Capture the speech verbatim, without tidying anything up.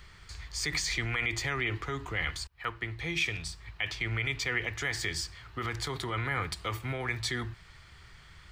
Six humanitarian programs helping patients at humanitarian addresses with a total amount of more than two